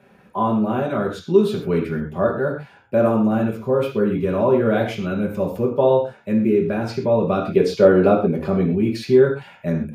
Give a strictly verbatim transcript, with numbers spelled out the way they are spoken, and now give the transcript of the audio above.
BetOnline, our exclusive wagering partner. BetOnline, of course, where you get all your action on N F L football, N B A basketball about to get started up in the coming weeks here, and